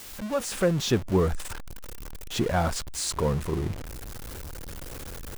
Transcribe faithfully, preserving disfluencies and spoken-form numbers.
"And what's friendship worth?" she asked scornfully.